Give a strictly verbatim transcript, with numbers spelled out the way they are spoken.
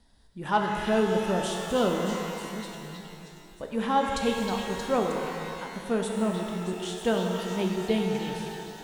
You haven't thrown the first stone, but you have taken up the throwing at the first moment in which stones are made dangerous.